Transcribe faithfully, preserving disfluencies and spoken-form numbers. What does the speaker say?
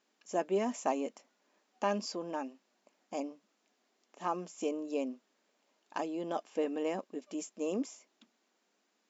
Zubir Said, Tan Soo NAN, and Tham Sien Yen. Are you not familiar with these names?